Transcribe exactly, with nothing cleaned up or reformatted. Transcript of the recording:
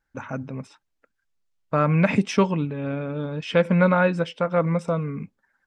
لحد مثلا. فمن ناحية شغل، آه، شايف إن أنا عايز أشتغل مثلا